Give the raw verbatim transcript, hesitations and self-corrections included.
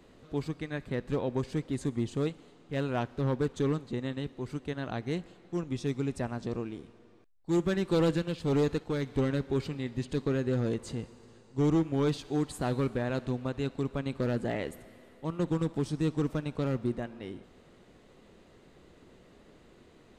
পশু কেনার ক্ষেত্রে অবশ্যই কিছু বিষয় খেয়াল রাখতে হবে। চলুন জেনে নেই পশু কেনার আগে কোন বিষয়গুলি জানা জরুরি। কুরবানি করার জন্য শরীয়তে কয়েক ধরনের পশু নির্দিষ্ট করে দেওয়া হয়েছে। গরু, মহিষ, উট, ছাগল, ভেড়া, দুম্বা দিয়ে কুরবানি করা জায়েজ। অন্য কোনো পশু দিয়ে কুরবানি করার বিধান নেই।